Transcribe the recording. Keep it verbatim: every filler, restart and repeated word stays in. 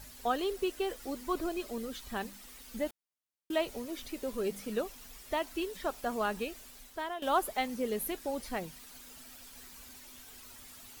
অলিম্পিকের উদ্বোধনী অনুষ্ঠান, যা জুলাই অনুষ্ঠিত হয়েছিল, তার তিন সপ্তাহ আগে তারা লস অ্যাঞ্জেলেসে পৌঁছায়।